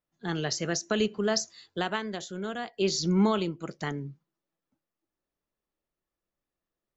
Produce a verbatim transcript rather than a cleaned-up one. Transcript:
En les seves pel·lícules, la banda sonora és molt important.